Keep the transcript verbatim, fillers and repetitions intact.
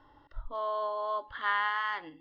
โพธิ์พาน